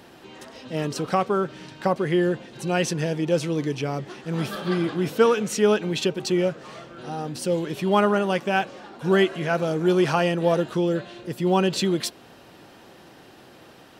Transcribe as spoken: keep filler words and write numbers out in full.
And so copper, copper here, it's nice and heavy, does a really good job. And we, we, we fill it and seal it and we ship it to you. Um, so if you want to run it like that, great, you have a really high-end water cooler. If you wanted to